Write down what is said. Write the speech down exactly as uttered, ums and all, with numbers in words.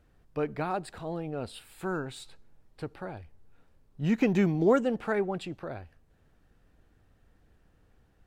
But God's calling us first to pray. You can do more than pray once you pray.